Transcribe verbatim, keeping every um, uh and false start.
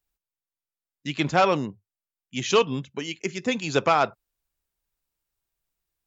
You can tell him you shouldn't, but you, if you think he's a bad